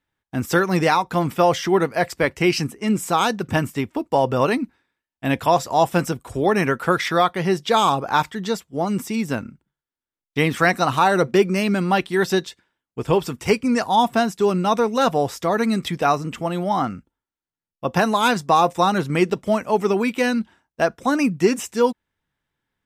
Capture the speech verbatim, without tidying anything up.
And certainly the outcome fell short of expectations inside the Penn State football building, and it cost offensive coordinator Kirk Ciarrocca his job after just one season. James Franklin hired a big name in Mike Yurcich with hopes of taking the offense to another level starting in two thousand twenty-one. But Penn Live's Bob Flounders made the point over the weekend that plenty did still